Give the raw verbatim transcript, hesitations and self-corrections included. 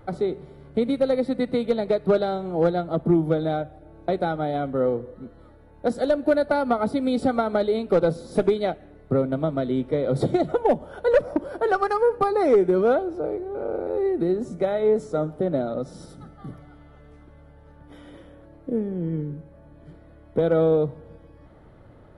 Kasi hindi talaga siya titigil hanggat walang, walang approval na, ay tama yan bro. Tapos alam ko na tama kasi minsan mamaliin ko, tapos sabihin niya, bro naman mali kayo. O sige, alam mo, alam mo, alam mo naman pala eh, di ba? So, uh, this guy is something else. Pero,